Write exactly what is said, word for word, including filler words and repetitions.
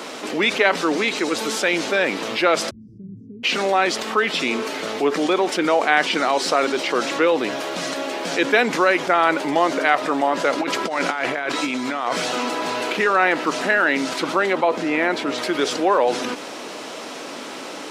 Week after week, it was the same thing, just sensationalized preaching with little to no action outside of the church building. It then dragged on month after month, at which point I had enough. Here I am preparing to bring about the answers to this world.